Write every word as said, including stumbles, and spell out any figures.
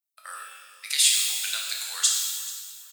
Or I guess you opened up the course.